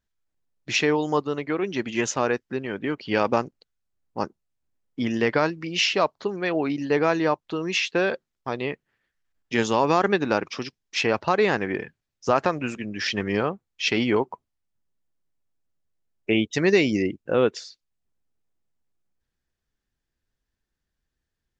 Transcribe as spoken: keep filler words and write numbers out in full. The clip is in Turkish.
Bir şey olmadığını görünce bir cesaretleniyor. Diyor ki ya ben lan illegal bir iş yaptım ve o illegal yaptığım işte hani ceza vermediler. Çocuk şey yapar yani bir. Zaten düzgün düşünemiyor. Şeyi yok. Eğitimi de iyi değil. Evet.